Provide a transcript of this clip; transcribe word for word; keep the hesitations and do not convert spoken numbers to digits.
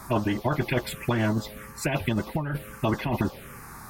of the architect's plans sat in the corner of the conference